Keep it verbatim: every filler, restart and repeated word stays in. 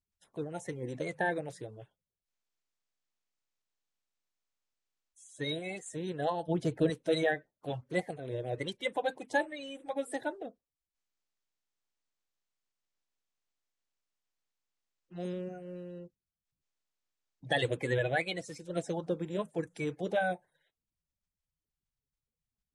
con una señorita que estaba conociendo. Sí, sí, no, pucha, es que una historia compleja en realidad. ¿No tenéis tiempo para escucharme y irme aconsejando? Mm, dale, porque de verdad que necesito una segunda opinión, porque puta,